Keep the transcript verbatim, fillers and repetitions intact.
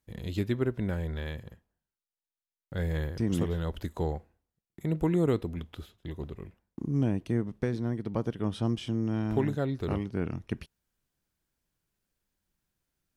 Ε, γιατί πρέπει να είναι, ε, πώς το λένε, οπτικό. Είναι πολύ ωραίο το Bluetooth το τηλεκοντρόλ. Ναι, και παίζει να είναι και το battery consumption πολύ καλύτερο. καλύτερο. Και